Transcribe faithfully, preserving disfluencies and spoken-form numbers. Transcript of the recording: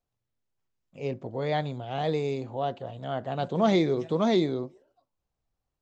el poco de animales, joder, qué vaina bacana. Tú no has ido, tú no has ido.